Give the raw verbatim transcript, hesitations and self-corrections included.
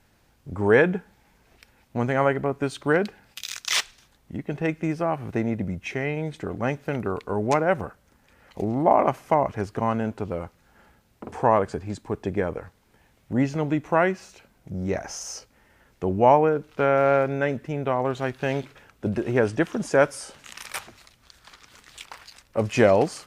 grid. One thing I like about this grid, you can take these off if they need to be changed or lengthened or, or whatever. A lot of thought has gone into the products that he's put together. Reasonably priced? Yes. The wallet, uh, nineteen dollars, I think. The, he has different sets of gels.